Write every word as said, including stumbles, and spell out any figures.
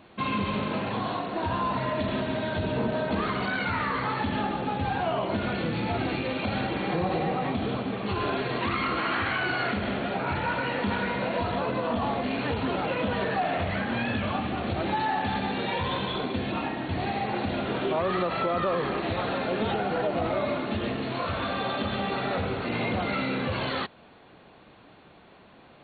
Ale mi nakładał.